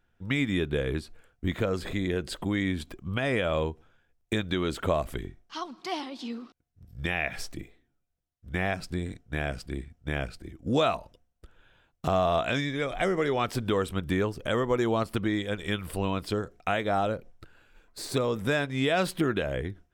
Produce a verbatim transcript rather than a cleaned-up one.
media days because he had squeezed mayo into his coffee. How dare you? Nasty. Nasty, nasty, nasty. Well, uh, and you know, everybody wants endorsement deals. Everybody wants to be an influencer. I got it. So then yesterday,